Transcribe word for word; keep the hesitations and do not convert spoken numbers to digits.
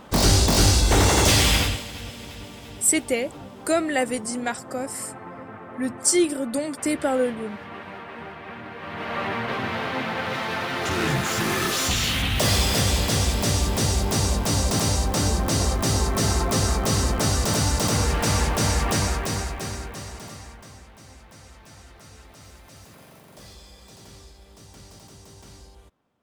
C'était, comme l'avait dit Marcof, le tigre dompté par le lion.